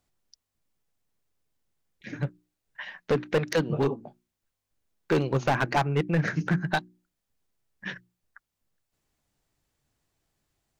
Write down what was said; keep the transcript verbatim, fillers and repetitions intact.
เป็นเป็นกึ่งอุกึ่งอุตสาหกรรมนิดนึง